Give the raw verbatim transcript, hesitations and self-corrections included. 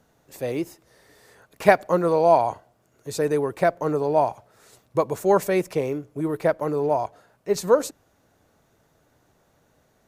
faith, kept under the law. They say they were kept under the law. But before faith came, we were kept under the law. It's verse